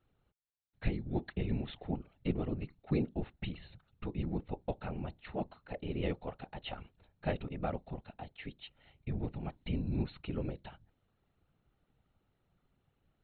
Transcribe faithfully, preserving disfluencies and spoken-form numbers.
ka iwuok e limo skul idwaro dhi Queen of Peace to iwuotho okang' machuok ka iriayo korka acham kaeto ibaro korka achwich iwuotho matin nus kilomita.